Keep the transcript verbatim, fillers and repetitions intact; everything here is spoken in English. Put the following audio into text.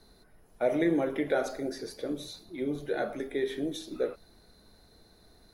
Early multitasking systems used applications that